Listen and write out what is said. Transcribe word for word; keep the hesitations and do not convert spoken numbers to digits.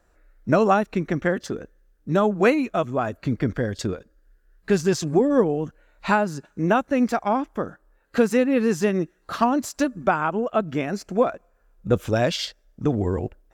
No life can compare to it. No way of life can compare to it. Because this world has nothing to offer. Because it is in constant battle against what? The flesh, the world,